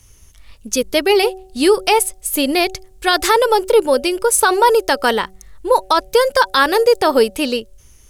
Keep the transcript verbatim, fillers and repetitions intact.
ଯେତେବେଳେ US senate ପ୍ରଧାନମନ୍ତ୍ରୀ ମୋଦିଙ୍କୁ ସମ୍ମାନିତ କଲା, ମୁଁ ଅତ୍ୟନ୍ତ ଆନନ୍ଦିତ ହୋଇଥିଲି।